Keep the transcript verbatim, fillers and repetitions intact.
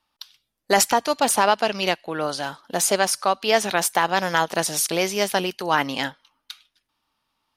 L'estàtua passava per miraculosa, les seves còpies restaven en altres esglésies de Lituània.